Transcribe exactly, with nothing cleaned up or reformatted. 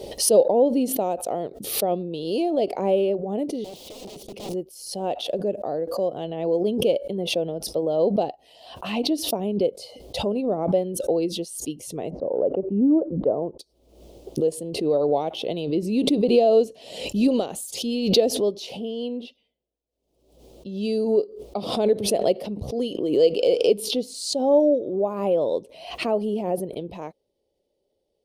So all these thoughts aren't from me. Like, I wanted to share this because it's such a good article, and I will link it in the show notes below, but I just find it, Tony Robbins always just speaks to my soul. Like, if you don't listen to or watch any of his YouTube videos, you must. He just will change you a hundred percent, like completely. Like, it, it's just so wild how he has an impact